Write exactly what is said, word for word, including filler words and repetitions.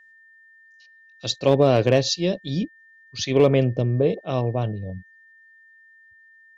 Es troba a Grècia i, possiblement també, a Albània.